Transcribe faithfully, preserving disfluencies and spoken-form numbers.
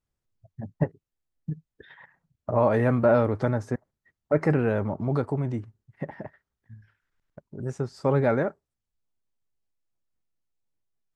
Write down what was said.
اه ايام بقى روتانا الست. فاكر م- موجة كوميدي؟ لسه بتتفرج عليها؟